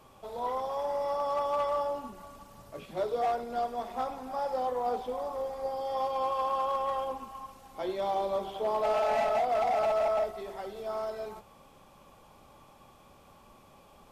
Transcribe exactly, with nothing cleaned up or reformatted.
الله أشهد أن محمدا رسول الله حي على الصلاة حي على الفلاح